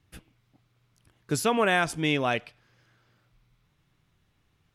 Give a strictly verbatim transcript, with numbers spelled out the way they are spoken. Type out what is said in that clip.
Because someone asked me, like,